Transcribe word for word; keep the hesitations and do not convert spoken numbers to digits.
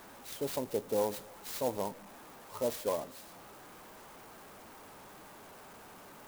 soixante-quatorze cent vingt Pras-sur-Erne